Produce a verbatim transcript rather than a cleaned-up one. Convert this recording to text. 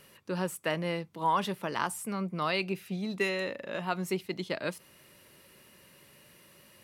Du hast deine Branche verlassen und neue Gefilde äh, haben sich für dich eröffnet.